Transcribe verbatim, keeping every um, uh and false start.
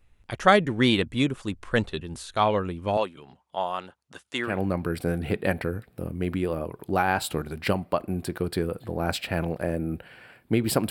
I tried to read a beautifully printed and scholarly volume on the theory. Channel numbers, and then hit enter, the maybe uh, last or the jump button to go to the last channel, and maybe something